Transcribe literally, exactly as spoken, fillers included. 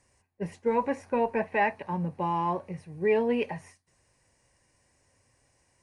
The stroboscope effect on the ball is really a